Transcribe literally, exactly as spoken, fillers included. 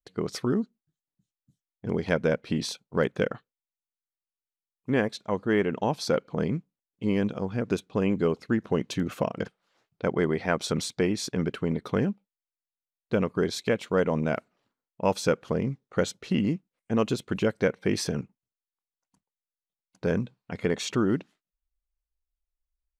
to go through. And we have that piece right there. Next, I'll create an offset plane, and I'll have this plane go three point two five. That way we have some space in between the clamp. Then I'll create a sketch right on that offset plane, press P, and I'll just project that face in. Then I can extrude.